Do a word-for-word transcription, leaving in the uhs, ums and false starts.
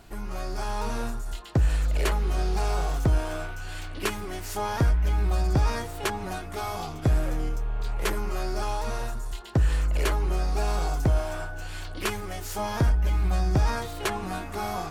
You're my love, you're my lover. Give me fire in my life, you're my golden. You're my love, you're my lover. Give me fire in my life, you're my golden.